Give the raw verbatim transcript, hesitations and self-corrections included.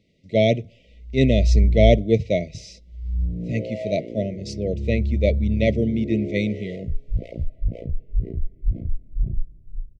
God in us and God with us. Thank you for that promise, Lord. Thank you that we never meet in vain here.